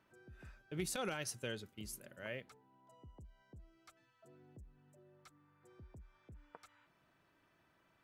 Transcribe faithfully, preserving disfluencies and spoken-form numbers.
It'd be so nice if there's a piece there, right?